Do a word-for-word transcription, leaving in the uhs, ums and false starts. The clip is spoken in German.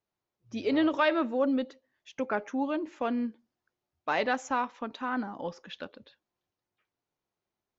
Die Innenräume wurden mit Stuckaturen von Baldassare Fontana ausgestattet.